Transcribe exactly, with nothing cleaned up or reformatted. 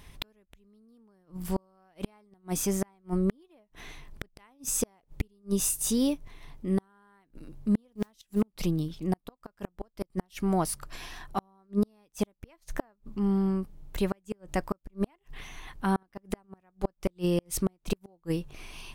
которые применимы в реальном осязаемом мире, пытаемся перенести на мир наш внутренний, на то, как работает наш мозг. Мне терапевтка приводила такой пример, когда мы работали с моей тревогой.